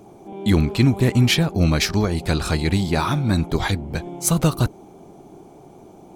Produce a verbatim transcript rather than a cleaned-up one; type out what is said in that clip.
يمكنك إنشاء مشروعك الخيري عمن تحب، صدقة